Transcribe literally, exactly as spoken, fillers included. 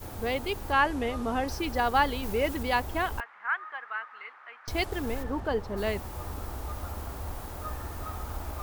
वैदिक कालमे महर्षि जावालि वेद व्याख्या आ ध्यान करबाक लेल एहि क्षेत्रमे रुकल छलथि।